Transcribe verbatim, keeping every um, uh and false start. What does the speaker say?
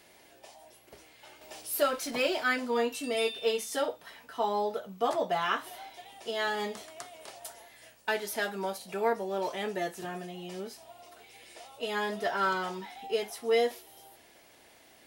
So today I'm going to make a soap called Bubble Bath, and I just have the most adorable little embeds that I'm going to use. And um, it's with